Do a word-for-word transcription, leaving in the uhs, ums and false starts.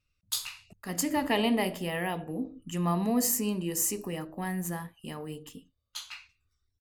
Katika kalenda ya Kiarabu, Jumamosi ndiyo siku ya kwanza ya wiki.